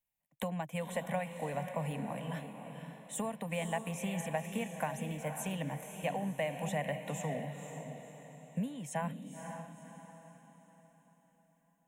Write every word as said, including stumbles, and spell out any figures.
Tummat hiukset roikkuivat ohimoilla. Suortuvien läpi siinsivät kirkkaan siniset silmät ja umpeen puserrettu suu. Miisa!